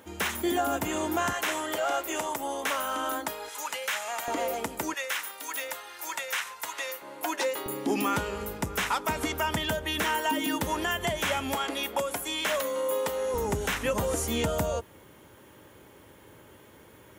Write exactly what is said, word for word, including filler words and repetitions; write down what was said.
Love you man, who love you woman. Woman, apasi pa mi lobi na la you buna de ya mwani bossy yo. Yo bossy yo.